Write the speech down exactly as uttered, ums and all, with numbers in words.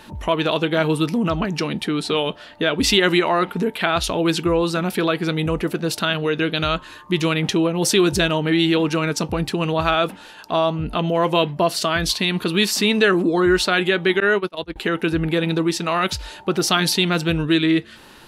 Probably the other guy who's with Luna might join too. So yeah, we see every arc their cast always grows, and I feel like it's gonna be no different this time where they're gonna be joining too. And we'll see with Zeno, maybe he'll join at some point too, and we'll have um, a more of a buff science team, because we've seen their warrior side get bigger with all the characters they've been getting in the recent arcs, but the science team has been really